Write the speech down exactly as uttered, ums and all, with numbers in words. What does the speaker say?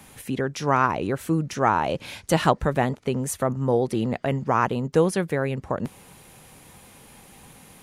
feet are dry, your food dry, to help prevent things from molding and rotting. Those are very important.